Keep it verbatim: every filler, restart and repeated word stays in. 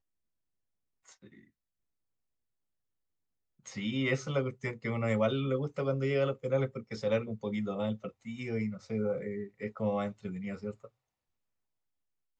Sí. Sí, esa es la cuestión que a uno igual le gusta cuando llega a los penales porque se alarga un poquito más el partido y no sé, eh, es como más entretenido, ¿cierto?